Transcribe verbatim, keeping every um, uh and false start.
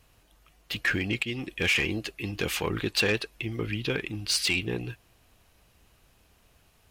Die Königin erscheint in der Folgezeit immer wieder in Szenen.